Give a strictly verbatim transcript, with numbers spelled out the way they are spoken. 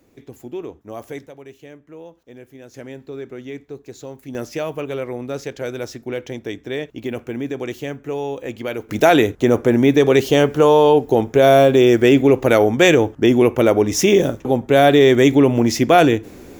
proyectos futuros. Nos afecta, por ejemplo, en el financiamiento de proyectos que son financiados, valga la redundancia, a través de la circular treinta y tres y que nos permite, por ejemplo, equipar hospitales, que nos permite, por ejemplo, comprar eh, vehículos para bomberos, vehículos para la policía, comprar eh, vehículos municipales.